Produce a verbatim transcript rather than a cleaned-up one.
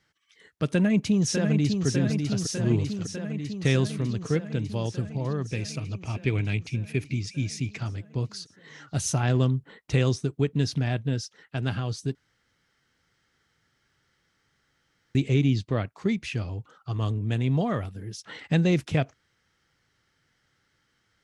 But the nineteen seventies produced Tales from the Crypt and Vault of Horror, based on the popular nineteen fifties E C comic books, Asylum, Tales That Witness Madness, and The House That... The eighties brought Creepshow, among many more others, and they've kept